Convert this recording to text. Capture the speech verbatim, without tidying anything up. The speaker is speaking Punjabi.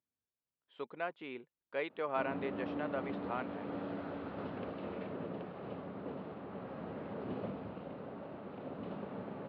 ਸੁਖਨਾ ਝੀਲ ਕਈ ਤਿਉਹਾਰਾਂ ਦੇ ਜਸ਼ਨਾਂ ਦਾ ਵੀ ਸਥਾਨ ਹੈ।